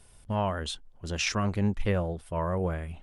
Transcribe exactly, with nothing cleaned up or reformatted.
Mars was a shrunken pill far away.